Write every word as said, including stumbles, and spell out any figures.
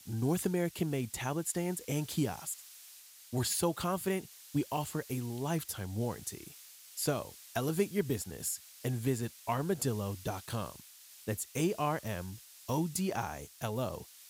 North American-made tablet stands and kiosks. We're so confident, we offer a lifetime warranty. So, elevate your business and visit armadillo dot com. That's A R M O D I L O